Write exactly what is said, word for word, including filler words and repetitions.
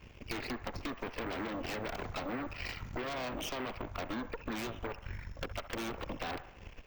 يمكن تقسيم الكتاب عليهم بهذا القانون، وإن شاء الله في القريب يصدر التقرير بتاع